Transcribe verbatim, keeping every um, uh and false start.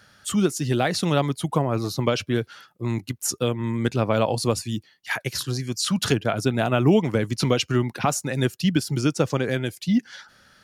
zusätzliche Leistungen damit zukommen. Also zum Beispiel ähm, gibt es ähm, mittlerweile auch sowas wie ja, exklusive Zutritte, also in der analogen Welt, wie zum Beispiel du hast ein N F T, bist ein Besitzer von dem N F T,